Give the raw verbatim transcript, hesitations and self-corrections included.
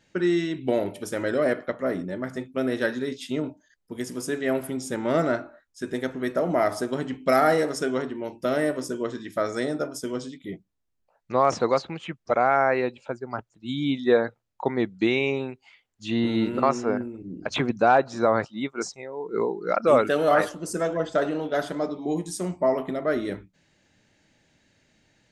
sempre bom, tipo assim, a melhor época para ir, né? Mas tem que planejar direitinho, porque se você vier um fim de semana, você tem que aproveitar o máximo. Você gosta de praia, você gosta de montanha, você gosta de fazenda, você gosta de quê? Nossa, eu gosto muito de praia, de fazer uma trilha, comer bem, de, nossa, Hum. atividades ao ar livre, assim, eu, eu, eu adoro Então eu acho demais. que você vai gostar de um lugar chamado Morro de São Paulo, aqui na Bahia.